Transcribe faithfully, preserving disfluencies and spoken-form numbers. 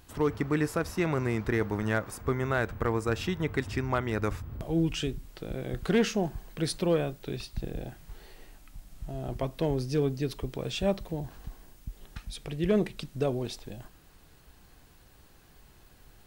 Сроки были совсем иные требования, вспоминает правозащитник Эльчин Мамедов. Улучшить э, крышу пристроя, то есть э, э, потом сделать детскую площадку, определенно какие-то довольствия.